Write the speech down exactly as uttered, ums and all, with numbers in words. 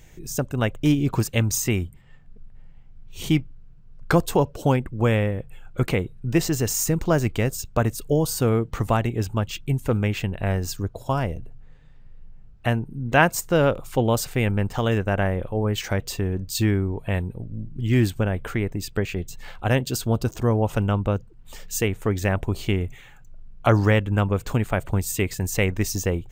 something like E equals M C, he got to a point where, okay, this is as simple as it gets, but it's also providing as much information as required. And that's the philosophy and mentality that I always try to do and use when I create these spreadsheets. I don't just want to throw off a number, say for example here, a red number of twenty-five point six, and say this is a